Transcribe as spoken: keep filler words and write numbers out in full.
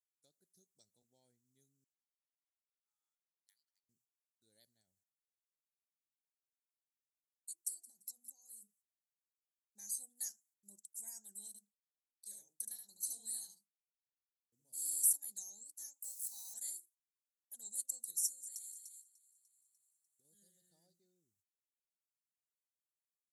có kích thước bằng con voi nhưng gram nào? Kích thước bằng con voi mà không nặng một gram mà luôn, kiểu cân nặng bằng không ấy hả? Đúng rồi. Ê, sao mày đố tao câu khó đấy? Tao đố mày câu kiểu siêu dễ. Đố thế mới khó chứ.